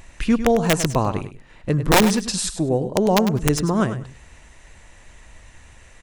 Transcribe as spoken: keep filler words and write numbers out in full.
pupil has a body and brings it to school along with his mind.